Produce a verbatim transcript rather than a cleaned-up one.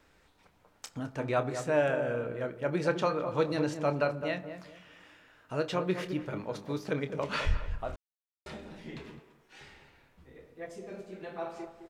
Tak já bych se, já bych začal hodně nestandardně a začal bych vtipem, odpusťte mi to. Jak si ten vtip nepatří?